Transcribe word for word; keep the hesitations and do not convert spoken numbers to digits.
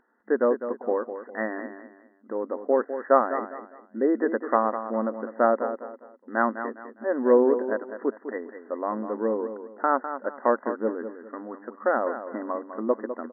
spit out the corpse, and, though the horse shied, laid it across one of the saddles, mounted, and rode at a foot pace along the road, past a Tartar village from which a crowd came out to look at them.